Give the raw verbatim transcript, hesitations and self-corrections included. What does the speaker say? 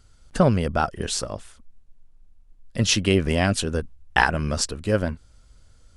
Tell me about yourself." And she gave the answer that Adam must have given.